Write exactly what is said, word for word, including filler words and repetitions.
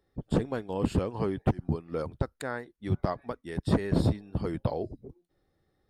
請問我想去屯門良德街要搭乜嘢車先去到